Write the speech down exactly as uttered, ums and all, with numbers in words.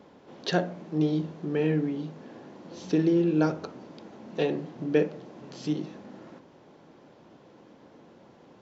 Chutney Mary Similac and Betsy